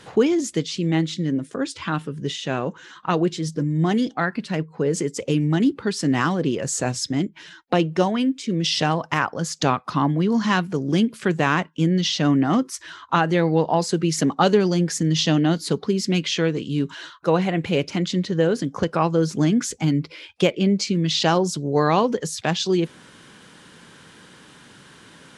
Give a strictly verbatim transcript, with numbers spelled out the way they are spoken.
quiz that she mentioned in the first half of the show, uh, which is the Money Archetype Quiz. It's a money personality assessment. By going to michelle atlas dot com, we will have the link for that in the show notes. Uh, there will also be some other links in the show notes, so please make sure that you go ahead and pay attention to those and click all those links and get into Michelle's world, especially if